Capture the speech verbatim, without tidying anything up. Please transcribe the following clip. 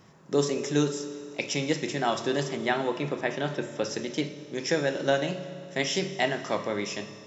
Those include exchanges between our students and young working professionals to facilitate mutual learning, friendship, and cooperation.